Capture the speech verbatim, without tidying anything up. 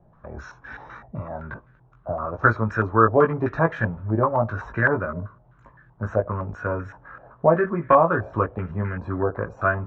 And uh, the first one says, we're avoiding detection. We don't want to scare them. The second one says, why did we bother selecting humans who work at science